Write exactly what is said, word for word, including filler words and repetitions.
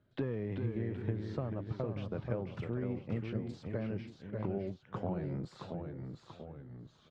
Day, he gave his son a pouch that held three ancient Spanish gold coins.